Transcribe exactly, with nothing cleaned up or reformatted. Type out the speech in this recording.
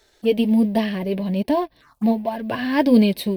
यदि मुद्दा हारे भने त म बर्बाद हुनेछु।